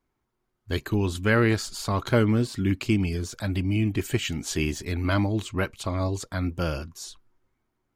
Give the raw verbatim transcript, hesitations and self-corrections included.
They cause various sarcomas, leukemias, and immune deficiencies in mammals, reptiles, and birds.